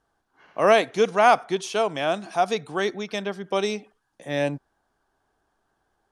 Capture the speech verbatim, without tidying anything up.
All right, good wrap. Good show, man. Have a great weekend, everybody. And